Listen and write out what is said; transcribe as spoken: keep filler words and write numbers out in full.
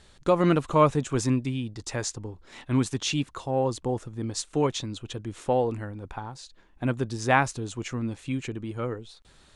The government of Carthage was indeed detestable, and was the chief cause both of the misfortunes which had befallen her in the past, and of the disasters which were in the future to be hers.